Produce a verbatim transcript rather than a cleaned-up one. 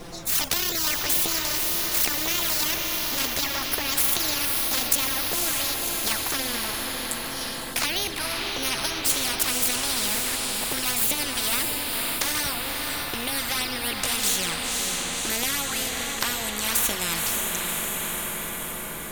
Malawi au Nyasaland.